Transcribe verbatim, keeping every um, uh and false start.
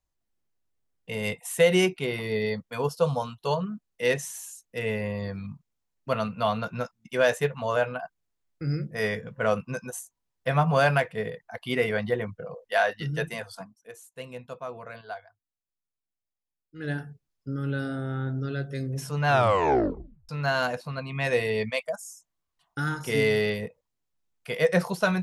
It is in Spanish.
Eh, serie que me gusta un montón es, eh, bueno, no, no, no, iba a decir moderna, Ujú, eh, pero no- no es, es más moderna que Akira y Evangelion, pero ya, ya, ya ujú. tiene sus años. Es Tengen Toppa Gurren Lagann. Mira, no la, no la tengo. Es una, es una, es un anime de mechas Ah, sí. que, que e- es justamente